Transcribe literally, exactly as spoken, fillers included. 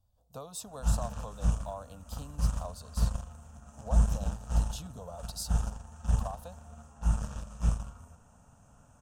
Those who wear soft clothing are in kings' houses. What then did you go out to see? A prophet?